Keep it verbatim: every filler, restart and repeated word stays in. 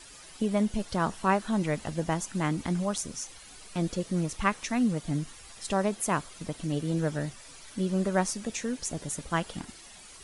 He then picked out five hundred of the best men and horses, and taking his pack train with him, started south to the Canadian River, leaving the rest of the troops at the supply camp.